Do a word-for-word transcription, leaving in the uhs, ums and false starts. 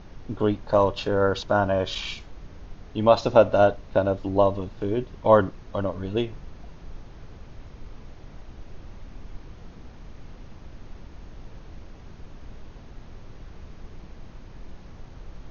Greek culture, Spanish, you must have had that kind of love of food, or or not really.